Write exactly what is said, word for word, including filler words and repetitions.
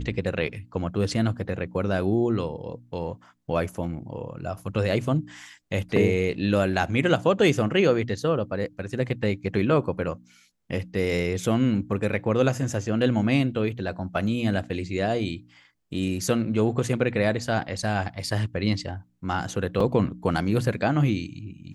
viste que te re, como tú decías, ¿no? Que te recuerda a Google o, o, o iPhone o las fotos de iPhone, Sí. este, lo, las miro las fotos y sonrío, viste, solo, pare, pareciera que, te, que estoy loco, pero este, son porque recuerdo la sensación del momento, viste, la compañía, la felicidad y, y son, yo busco siempre crear esa, esa, esas experiencias, más, sobre todo con, con amigos cercanos y,